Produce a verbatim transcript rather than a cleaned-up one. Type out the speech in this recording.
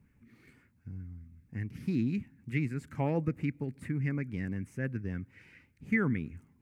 Um, and he, Jesus, called the people to him again and said to them, "Hear me,